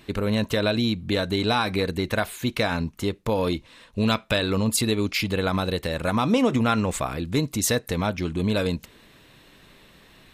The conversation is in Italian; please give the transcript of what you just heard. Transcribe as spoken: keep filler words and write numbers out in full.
provenienti dalla Libia, dei lager, dei trafficanti e poi un appello: non si deve uccidere la madre terra. Ma meno di un anno fa, il ventisette maggio del duemilaventi,